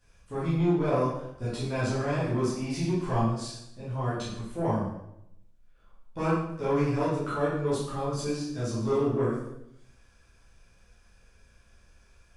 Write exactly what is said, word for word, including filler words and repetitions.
for he knew well that to Mazarin it was easy to promise and hard to perform. But though he held the cardinal's promises as of little worth,